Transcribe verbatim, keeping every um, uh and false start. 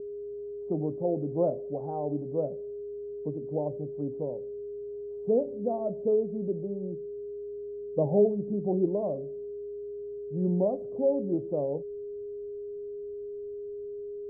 So we're told to dress. Well, how are we to dress? Look at Colossians three twelve. Since God chose you to be the holy people He loves, you must clothe yourselves